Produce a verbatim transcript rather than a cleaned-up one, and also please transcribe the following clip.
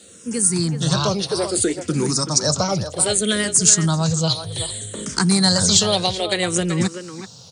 gesehen. Ich habe doch nicht gesagt, dass du, ich habe nur gesagt, das erste Halbjahr. Das hast du in der letzten Stunde aber gesagt. Ach nee, in der letzten Stunde waren wir noch gar nicht auf Sendung.